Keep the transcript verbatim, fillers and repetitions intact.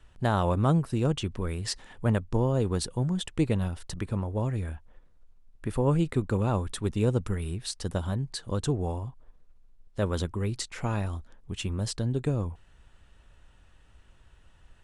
Now, among the Ojibways, when a boy was almost big enough to become a warrior, before he could go out with the other braves to the hunt or to war, there was a great trial which he must undergo.